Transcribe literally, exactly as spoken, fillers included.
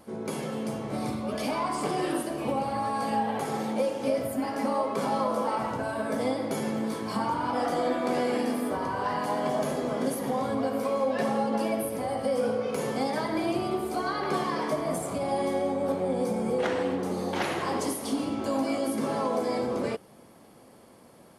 The cash leads the choir. It gets my cold, cold like burning, hotter than rain fire. When this wonderful world gets heavy and I need to find my escape, I just keep the wheels rolling.